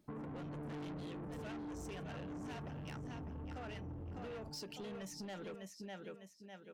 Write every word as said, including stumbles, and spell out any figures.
Senare, Karin, du är också klinisk neuro, neuro, neuro.